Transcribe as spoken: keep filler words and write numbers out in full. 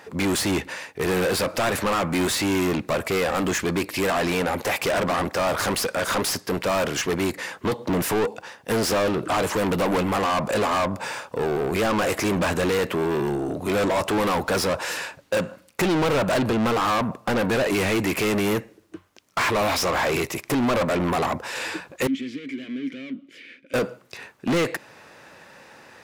بي يو سي. اذا بتعرف ملعب بي يو سي الباركيه عنده شبابيك كتير عاليين، عم تحكي اربع امتار خمس خمس ست امتار شبابيك، نط من فوق انزل اعرف وين بضوي الملعب العب، وياما اكلين بهدلات وقاطونا وكذا. كل مره بقلب الملعب انا برايي هيدي كانت احلى لحظه بحياتي، كل مره بقلب الملعب. الانجازات اللي عملتها ليك